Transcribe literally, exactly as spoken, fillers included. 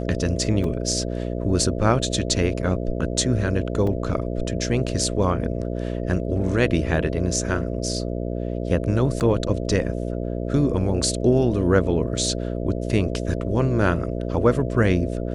at Antinous, who was about to take up a two-handed gold cup to drink his wine, and already had it in his hands. He had no thought of death. Who amongst all the revelers would think that one man, however brave,